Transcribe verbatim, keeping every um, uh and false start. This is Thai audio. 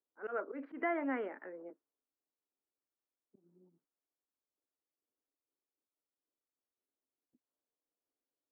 เราแบบ อุ๊ย คิดได้ยังไงอะ อะไรอย่างเงี้ย อืม